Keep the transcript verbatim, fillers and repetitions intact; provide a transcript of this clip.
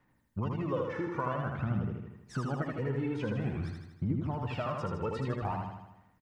When you love true crime or comedy, celebrity interviews or news, you call the shots on What's in Your Pot.